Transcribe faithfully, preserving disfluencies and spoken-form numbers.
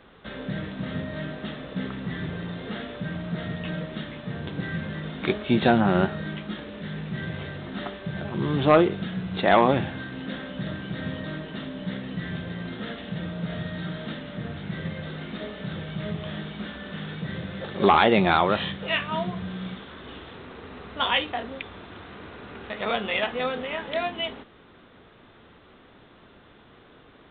極之真係咁水嚼佢。奶定咬咧？咬，奶緊。有人嚟啦！有人嚟啦！有人嚟！